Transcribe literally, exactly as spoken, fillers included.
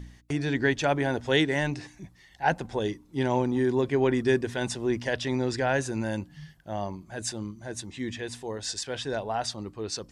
he did a great job behind the plate and at the plate. You know, when you look at what he did defensively, catching those guys, and then um, had some had some huge hits for us, especially that last one to put us up